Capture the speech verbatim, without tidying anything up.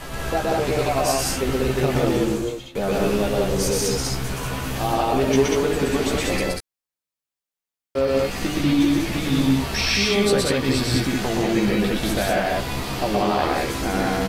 I'm enjoying really good motorcycles. Uh, the, the shields, I think, is the only thing that keeps that alive. Uh,